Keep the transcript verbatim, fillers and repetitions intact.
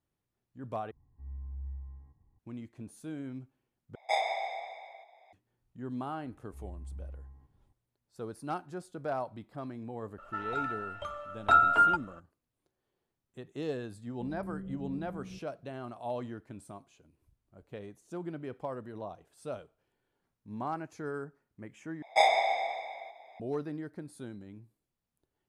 your body. When you consume, your mind performs better. So it's not just about becoming more of a creator than a consumer. It is, you will never, you will never shut down all your consumption. Okay, it's still going to be a part of your life. So monitor, make sure you're more than you're consuming,